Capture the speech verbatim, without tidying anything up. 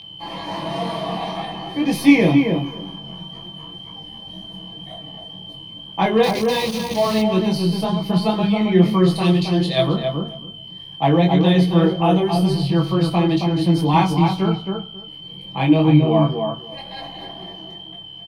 Good to see you. I recognize this morning that this is some, for some of you your first time in church ever. I recognize for others this is your first time in church since last Easter. I know who you are.